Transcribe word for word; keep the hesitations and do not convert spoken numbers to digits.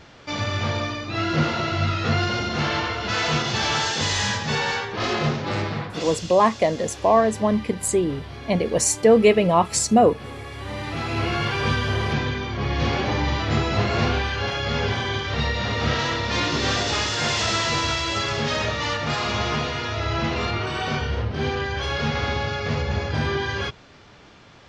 It was blackened as far as one could see, and it was still giving off smoke.